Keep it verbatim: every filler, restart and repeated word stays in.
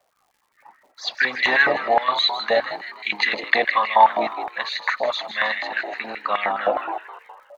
Springer was then ejected along with Astros manager Phil Garner.